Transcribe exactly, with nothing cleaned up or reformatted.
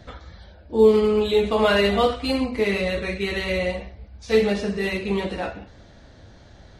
un linfoma de Hodgkin que requiere seis meses de quimioterapia.